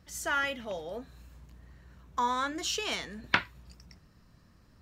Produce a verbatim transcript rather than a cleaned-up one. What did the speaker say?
side hole on the shin.